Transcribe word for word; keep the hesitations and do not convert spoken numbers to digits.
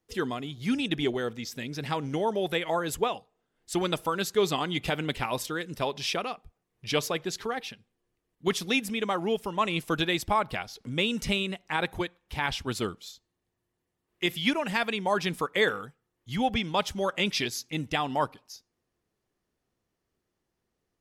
your money, you need to be aware of these things and how normal they are as well. So when the furnace goes on, you Kevin McAllister it and tell it to shut up, just like this correction. Which leads me to my rule for money for today's podcast. Maintain adequate cash reserves. If you don't have any margin for error, you will be much more anxious in down markets.